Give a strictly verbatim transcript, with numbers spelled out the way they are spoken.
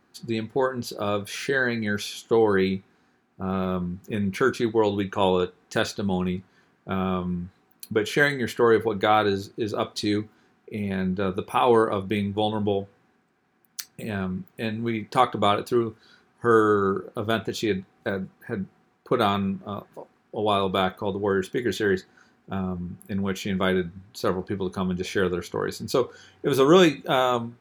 the importance of sharing your story. Um, in churchy world, we'd call it testimony. Um, but sharing your story of what God is, is up to, and uh, the power of being vulnerable. Um, and we talked about it through her event that she had had, had put on uh, a while back called the Warrior Speaker Series, um, in which she invited several people to come and just share their stories. And so it was a really um,